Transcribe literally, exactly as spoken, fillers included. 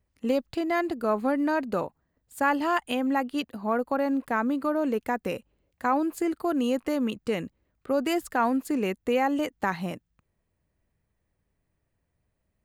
Lieutenant governor ᱫᱚ ᱥᱟᱞᱦᱟ ᱮᱢ ᱞᱟᱹᱜᱤᱫ ᱦᱚᱲᱠᱚᱨᱮᱱ ᱠᱟᱹᱢᱤᱜᱚᱲᱚ ᱞᱮᱠᱟᱛᱮ ᱠᱟᱣᱩᱱᱥᱤᱞ ᱠᱚ ᱱᱤᱭᱟᱹᱛᱮ ᱢᱤᱫᱴᱟᱝ ᱯᱨᱚᱫᱮᱥ ᱠᱟᱣᱩᱱᱥᱤᱞ ᱮ ᱛᱮᱭᱟᱨ ᱞᱮᱫ ᱛᱟᱦᱮᱸᱫ ᱾